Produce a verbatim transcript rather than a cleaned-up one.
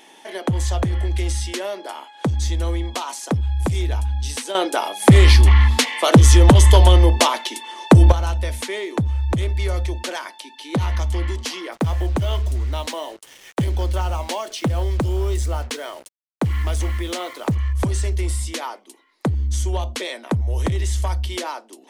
É bom saber com quem se anda, se não embaça, vira, desanda. Vejo vários irmãos tomando baque. O barato é feio, bem pior que o crack, que aca todo dia, cabo branco na mão. Encontrar a morte é um dois ladrão. Mas um pilantra foi sentenciado, sua pena, morrer esfaqueado.